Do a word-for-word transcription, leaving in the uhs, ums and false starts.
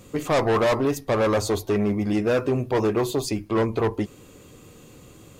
muy favorables para la sostenibilidad de un poderoso ciclón tropical.